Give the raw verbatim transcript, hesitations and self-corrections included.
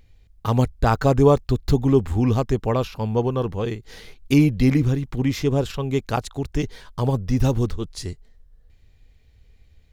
আমার টাকা দেওয়ার তথ্যগুলো ভুল হাতে পড়ার সম্ভাবনার ভয়ে এই ডেলিভারি পরিষেবার সঙ্গে কাজ করতে আমার দ্বিধাবোধ হচ্ছে।